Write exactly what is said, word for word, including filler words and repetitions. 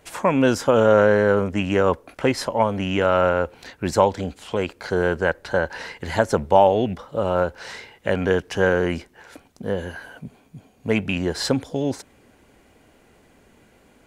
Form is uh, the uh, place on the uh, resulting flake uh, that uh, it has a bulb uh, and it uh, uh, may be uh, simple.